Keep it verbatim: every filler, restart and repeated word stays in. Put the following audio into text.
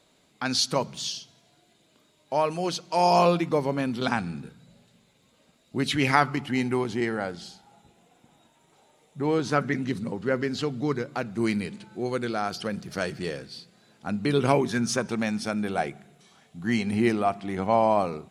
and stubs. Almost all the government land which we have between those areas, those have been given out. We have been so good at doing it over the last twenty-five years and build housing settlements and the like. Green Hill, Otley Hall,